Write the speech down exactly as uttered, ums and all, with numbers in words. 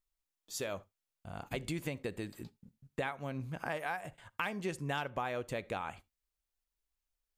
So uh, I do think that the, that one, I, I, I'm just not a biotech guy.